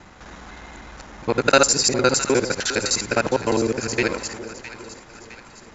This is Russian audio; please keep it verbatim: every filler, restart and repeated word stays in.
Попытаться всегда стоит, так что я всегда попробую это сделать.